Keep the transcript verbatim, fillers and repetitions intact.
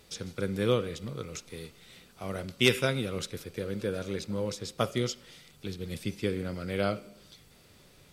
Los emprendedores, ¿no?, de los que ahora empiezan y a los que efectivamente darles nuevos espacios les beneficia de una manera